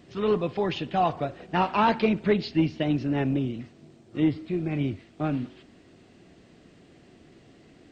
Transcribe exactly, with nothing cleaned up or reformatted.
It's a little before she talked, but now I can't preach these things in them meetings. There's too many un